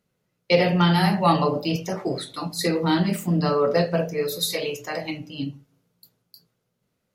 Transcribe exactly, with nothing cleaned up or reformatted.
Era hermana de Juan Bautista Justo, cirujano y fundador del Partido Socialista Argentino.